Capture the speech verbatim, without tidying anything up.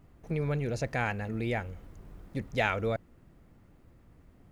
พรุ่งนี้มันอยู่ราชการนะรู้หรือยังหยุดยาวด้วย